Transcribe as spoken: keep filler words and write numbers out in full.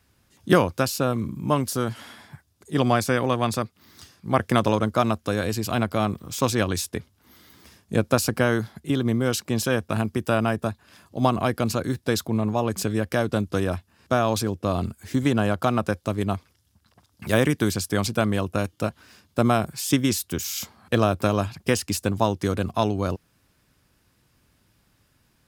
Joo, tässä Mounts ilmaisee olevansa markkinatalouden kannattaja, ei siis ainakaan sosialisti. Ja tässä käy ilmi myöskin se, että hän pitää näitä oman aikansa yhteiskunnan vallitsevia käytäntöjä pääosiltaan hyvinä ja kannatettavina. Ja erityisesti on sitä mieltä, että tämä sivistys elää täällä keskisten valtioiden alueella.